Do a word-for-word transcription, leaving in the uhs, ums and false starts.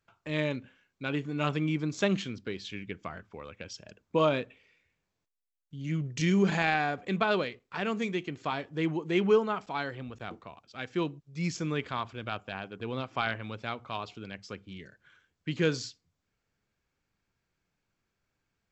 And not even nothing even sanctions-based you get fired for, like I said. But you do have, and by the way, I don't think they can fire, they will, they will not fire him without cause. I feel decently confident about that, that they will not fire him without cause for the next like year. Because